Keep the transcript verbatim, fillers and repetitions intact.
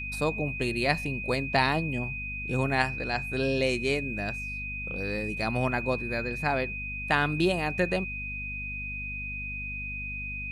cumpliría cincuenta años y es una de las leyendas. Le dedicamos una gotita del saber. También antes de